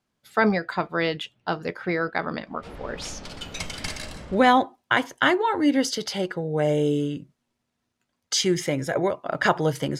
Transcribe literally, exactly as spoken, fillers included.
from your coverage of the career government workforce? Well, I, th- I want readers to take away two things, a couple of things.